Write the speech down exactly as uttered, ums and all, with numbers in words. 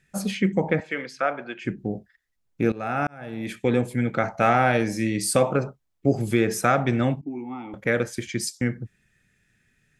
assistir qualquer filme, sabe? Do tipo, ir lá e escolher um filme no cartaz e só pra, por ver, sabe? Não por, ah, eu quero assistir esse filme.